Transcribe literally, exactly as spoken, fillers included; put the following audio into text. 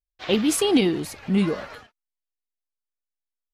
A B C News, New York.